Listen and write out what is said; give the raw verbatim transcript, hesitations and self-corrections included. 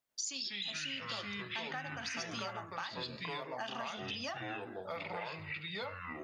Si, així i tot, encara persistia l'empat, es resoldria